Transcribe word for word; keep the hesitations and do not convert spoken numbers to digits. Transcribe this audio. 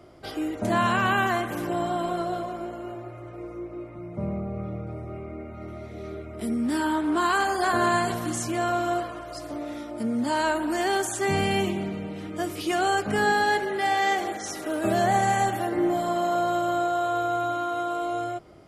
You died for, and now my life is yours, and I will sing of your goodness forever.